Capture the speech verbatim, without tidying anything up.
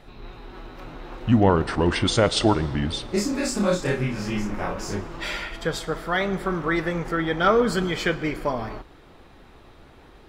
You are atrocious at sorting these. Isn't this the most deadly disease in the galaxy? Just refrain from breathing through your nose and you should be fine.